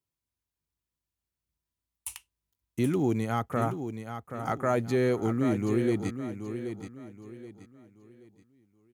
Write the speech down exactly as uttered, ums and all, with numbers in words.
Ìlú wo ni Accra? Accra jẹ́ olú ìlú orílẹ̀-èdè.